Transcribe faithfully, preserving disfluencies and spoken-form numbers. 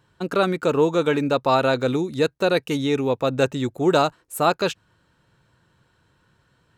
ಸಾಂಕ್ರಾಮಿಕ ರೋಗಗಳಿಂದ ಪಾರಾಗಲು ಎತ್ತರಕ್ಕೆ ಏರುವ ಪದ್ಧತಿಯು ಕೂಡ ಸಾಕಷ್ಟು